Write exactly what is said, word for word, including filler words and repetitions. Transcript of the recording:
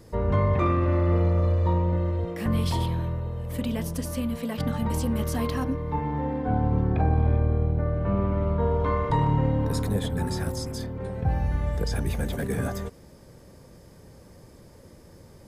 Kann ich für die letzte Szene vielleicht noch ein bisschen mehr Zeit haben? Das Knirschen deines Herzens, das habe ich manchmal gehört.